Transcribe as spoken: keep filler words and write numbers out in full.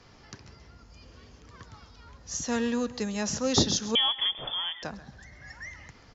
салют ты меня слышишь вы